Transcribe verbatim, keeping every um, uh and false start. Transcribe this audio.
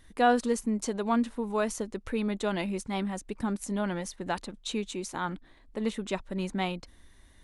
Girls listened to the wonderful voice of the prima donna whose name has become synonymous with that of Choo-Choo-san, the little Japanese maid.